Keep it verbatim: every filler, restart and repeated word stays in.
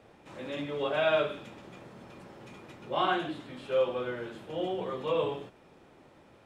And then you will have lines to show whether it is full or low